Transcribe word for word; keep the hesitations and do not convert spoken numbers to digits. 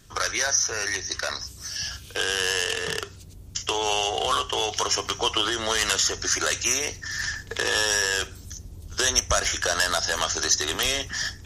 βραδιάς λύθηκαν. Ε, το, όλο το προσωπικό του Δήμου είναι σε επιφυλακή. Ε, δεν υπάρχει κανένα θέμα αυτή τη στιγμή.